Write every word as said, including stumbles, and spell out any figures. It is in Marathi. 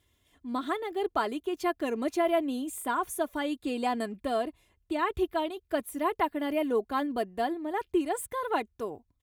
महानगरपालिकेच्या कर्मचाऱ्यांनी साफसफाई केल्यानंतर त्या ठिकाणी कचरा टाकणाऱ्या लोकांबद्दल मला तिरस्कार वाटतो.